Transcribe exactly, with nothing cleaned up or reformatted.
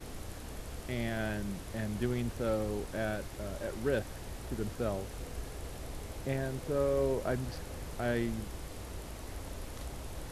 and and doing so at uh, at risk to themselves. And so I'm just, I